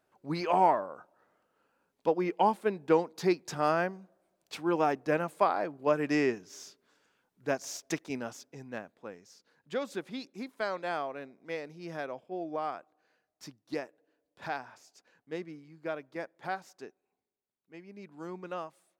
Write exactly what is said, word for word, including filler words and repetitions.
We are. But we often don't take time to really identify what it is that's sticking us in that place. Joseph, he, he found out, and man, he had a whole lot to get past. Maybe you got to get past it. Maybe you need room enough